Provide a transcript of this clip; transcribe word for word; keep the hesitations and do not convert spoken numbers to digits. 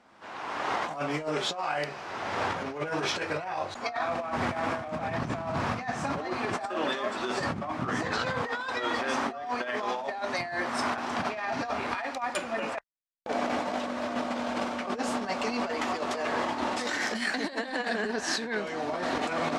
on the other side, and whatever's sticking out. Yeah, I walked down there by itself. Yeah, some lady was out there. After this concrete. Since your dog is just going along down there, it's, yeah, he'll be, I watch him when he's out. Well, this will make anybody feel better. That's true.